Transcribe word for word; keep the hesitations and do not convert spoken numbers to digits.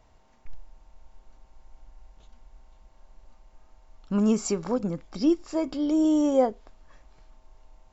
мне сегодня тридцать лет